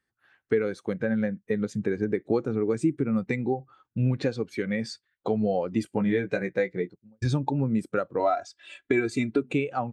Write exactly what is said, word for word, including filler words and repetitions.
pero descuentan en, la, en los intereses de cuotas o algo así, pero no tengo muchas opciones como disponibles de tarjeta de crédito. Esas son como mis preaprobadas, pero siento que aún